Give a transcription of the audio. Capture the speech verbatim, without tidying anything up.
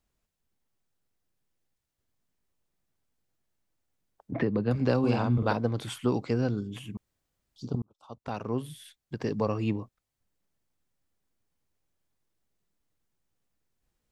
بتبقى جامدة أوي يا عم، بعد ما تسلقه كده ال- لما بتحط على الرز بتبقى رهيبة.